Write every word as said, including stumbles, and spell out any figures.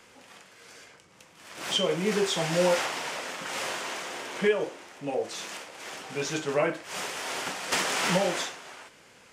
So I needed some more pill molds. This is the right molds.